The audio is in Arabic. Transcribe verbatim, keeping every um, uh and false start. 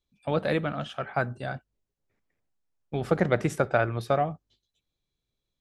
هو تقريبا اشهر حد يعني. وفاكر باتيستا بتاع المصارعة.